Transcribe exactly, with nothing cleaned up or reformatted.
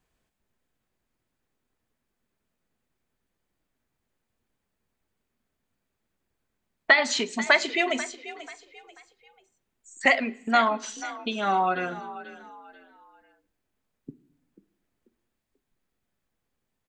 Sete? São sete filmes? Se- Nossa Senhora.